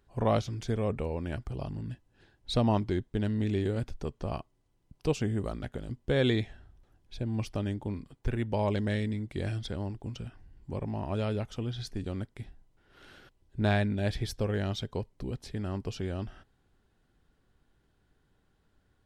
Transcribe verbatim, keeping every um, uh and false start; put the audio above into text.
Horizon Zero Dawnia pelannut, niin samantyyppinen miljöö, että tota, tosi hyvän näköinen peli. Semmoista niin kuin tribaalimeininkiähän se on, kun se varmaan ajanjaksollisesti jonnekin näennäishistoriaan sekoittuu, että siinä on tosiaan